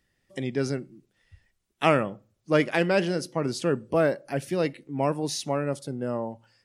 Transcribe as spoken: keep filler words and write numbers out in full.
and he doesn't. I don't know. Like, I imagine that's part of the story, but I feel like Marvel's smart enough to know